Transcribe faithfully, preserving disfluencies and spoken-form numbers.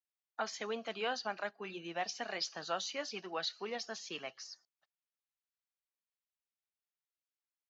Al seu interior es van recollir diverses restes òssies i dues fulles de sílex.